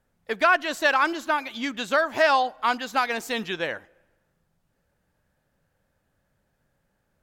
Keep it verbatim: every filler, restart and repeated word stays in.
If God just said, I'm just not, you deserve hell, I'm just not going to send you there.